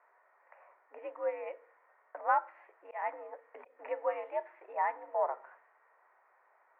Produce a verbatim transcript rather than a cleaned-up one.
Григорий Лепс и Ани, Григорий Лепс и Ани Лорак.